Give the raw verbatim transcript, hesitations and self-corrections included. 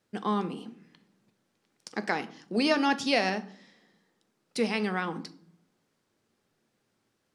an army. Okay, we are not here to hang around.